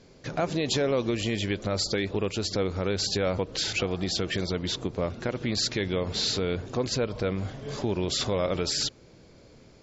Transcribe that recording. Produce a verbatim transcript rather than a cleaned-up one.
A w niedzielę o godzinie dziewiętnastej uroczysta Eucharystia pod przewodnictwem księdza biskupa Karpińskiego z koncertem chóru Scholaris.